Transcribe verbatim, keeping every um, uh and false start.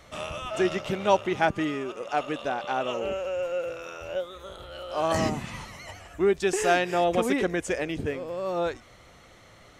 Dude, you cannot be happy with that at all. Uh, we were just saying no one Can wants we, to commit to anything. Uh,